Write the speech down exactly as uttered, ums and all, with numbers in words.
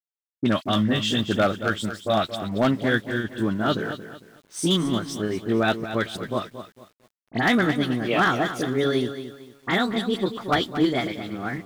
you know, omniscient about a person's thoughts from one character to another seamlessly throughout the course of the book. And I remember thinking, like, wow, that's a really... I don't think people quite do that anymore.